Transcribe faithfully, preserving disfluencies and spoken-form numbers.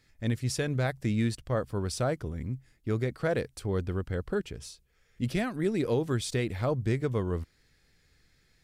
And if you send back the used part for recycling, you'll get credit toward the repair purchase. You can't really overstate how big of a rev-